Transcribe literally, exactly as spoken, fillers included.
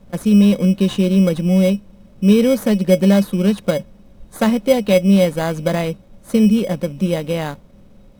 इसी में उनके शेरी मजमूए मेरो सज गदला सूरज पर साहित्य अकेडमी एजाज बराए सिंधी अदब दिया गया।